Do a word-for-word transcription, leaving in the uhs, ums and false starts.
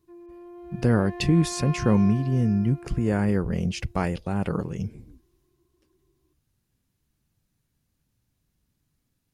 There are two centromedian nuclei arranged bilaterally.